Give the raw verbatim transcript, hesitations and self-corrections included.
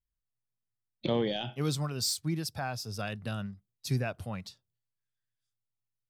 Oh, yeah. It was one of the sweetest passes I had done to that point.